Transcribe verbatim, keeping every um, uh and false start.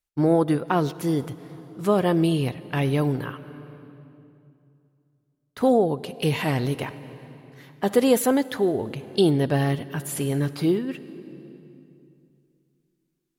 Må du alltid vara mer Iona. Tåg är härliga. Att resa med tåg innebär att se natur,